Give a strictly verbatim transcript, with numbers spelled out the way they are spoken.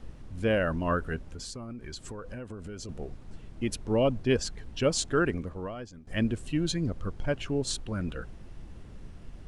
There, Margaret, the sun is forever visible, its broad disk just skirting the horizon and diffusing a perpetual splendor.